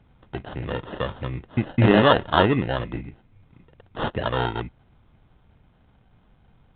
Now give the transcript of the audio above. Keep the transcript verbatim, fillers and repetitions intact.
on that stuff. And no, I wouldn't want to be scattered.